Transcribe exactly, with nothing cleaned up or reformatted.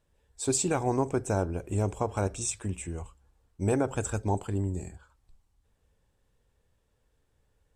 Ceci la rend non potable et impropre à la pisciculture, même après traitement préliminaire.